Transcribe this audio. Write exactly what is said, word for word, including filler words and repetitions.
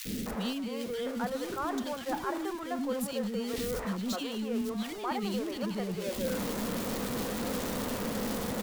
வீடு அல்லது கார் போன்ற அர்த்தமுள்ள பொருட்கள் செய்வது மகிழ்ச்சியையும் மனநிறைவையும் தருகிறது.